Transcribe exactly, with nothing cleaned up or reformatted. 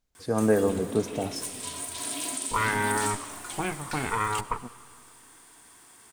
De donde tú estás.